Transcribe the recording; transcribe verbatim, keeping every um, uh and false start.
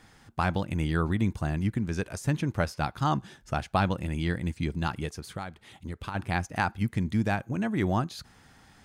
Bible in a Year reading plan, you can visit ascensionpress.com slash Bible in a Year. And if you have not yet subscribed in your podcast app, you can do that whenever you want. Just